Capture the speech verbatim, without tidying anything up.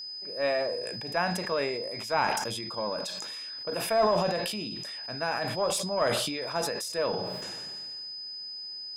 uh, pedantically exact, as you call it. But the fellow had a key, and that, and what's more, he has it still.